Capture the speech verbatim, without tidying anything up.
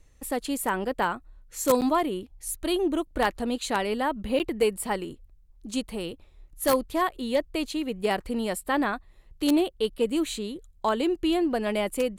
प्रवासाची सांगता सोमवारी स्प्रिंग ब्रूक प्राथमिक शाळेला भेट देत झाली, जिथे चौथ्या इयत्तेची विद्यार्थिनी असताना तिने एके दिवशी ऑलिंपियन बनण्याचे